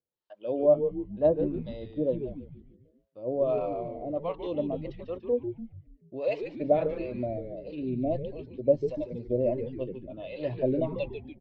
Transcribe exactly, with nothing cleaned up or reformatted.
اللي هو لازم كيرا يموت. فهو انا برضو لما جيت حضرته وقفت بعد ما اللي مات، قلت بس انا بالنسبه لي يعني مختلف، انا ايه اللي هيخليني احضر